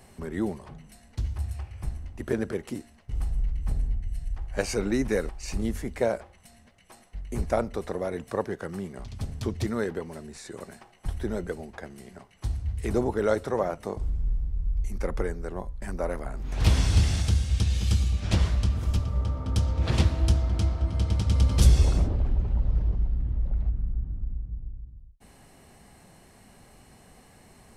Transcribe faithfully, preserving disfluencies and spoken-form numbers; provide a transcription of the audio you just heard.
numeri uno. Dipende per chi. Essere leader significa intanto trovare il proprio cammino. Tutti noi abbiamo una missione, tutti noi abbiamo un cammino. E dopo che lo hai trovato, intraprenderlo e andare avanti.